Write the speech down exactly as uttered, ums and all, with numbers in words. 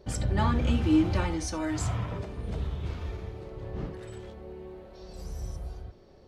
Non-avian dinosaurs.